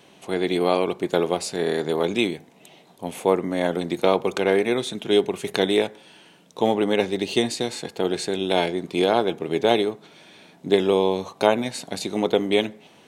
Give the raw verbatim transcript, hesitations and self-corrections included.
fue derivado al Hospital Base de Valdivia, conforme a lo indicado por Carabineros, se instruyó por Fiscalía como primeras diligencias establecer la identidad del propietario de los canes, así como también